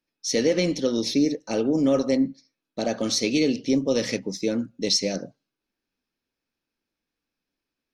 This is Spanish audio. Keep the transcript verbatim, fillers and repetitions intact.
Se debe introducir algún orden para conseguir el tiempo de ejecución deseado.